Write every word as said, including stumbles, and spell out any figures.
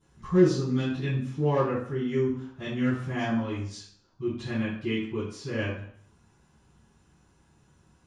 imprisonment in Florida for you and your families," Lieutenant Gatewood said.